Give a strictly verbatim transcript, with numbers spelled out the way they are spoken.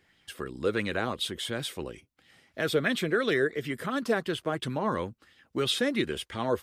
for living it out successfully. As I mentioned earlier, if you contact us by tomorrow, we'll send you this powerful